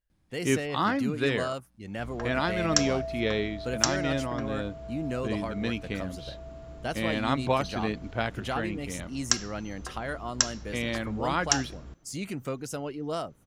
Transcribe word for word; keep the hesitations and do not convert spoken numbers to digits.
They if say if I'm you do what there, you love, you never work and I'm in on the O T As, but and I'm in on the you know the, the hard the work that comes with it. That's and why you I'm need busting Kajabi. It in Packers Kajabi training makes camp. It easy to run your entire online business and from one Rogers, platform, so you can focus on what you love.